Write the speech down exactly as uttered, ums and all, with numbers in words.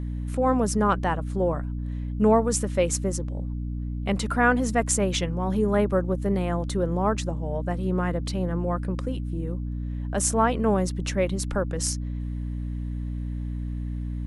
Form was not that of Flora, nor was the face visible. And to crown his vexation while he labored with the nail to enlarge the hole that he might obtain a more complete view, a slight noise betrayed his purpose,